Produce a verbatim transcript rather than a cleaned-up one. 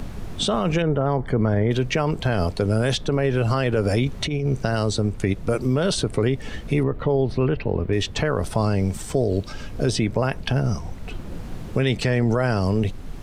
Sergeant Alcamaid jumped out at an estimated height of eighteen thousand feet, but mercifully he recalled little of his terrifying fall as he blacked out. When he came round,